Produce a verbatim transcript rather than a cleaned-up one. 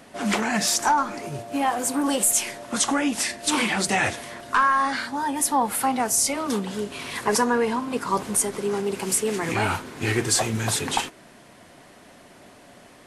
I'm dressed. Oh, hey. Yeah, it was released. That's great. It's yeah. great. How's Dad? Uh, well, I guess we'll find out soon. He, I was on my way home and he called and said that he wanted me to come see him right yeah. away. Yeah, I get the same message.